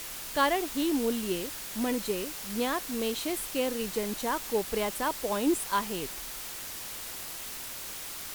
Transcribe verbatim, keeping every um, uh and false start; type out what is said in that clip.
कारण ही मूल्ये म्हणजे ज्ञात मेशेस स्केर रिजनच्या कोपऱ्याचा पॉईंट्स आहेत.